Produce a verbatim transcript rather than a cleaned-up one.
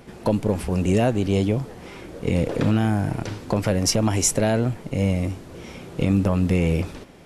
Con profundidad, diría yo, eh, una conferencia magistral eh, en donde